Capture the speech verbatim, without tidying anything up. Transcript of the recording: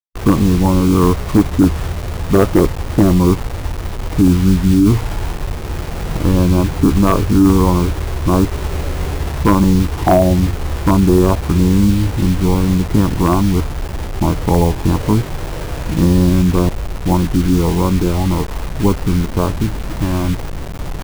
sent me one of their twisted backup cameras to review, and I'm sitting out here on a nice, sunny, calm Sunday afternoon, enjoying the campground with my fellow campers, and I want to give you a rundown of what's in the package and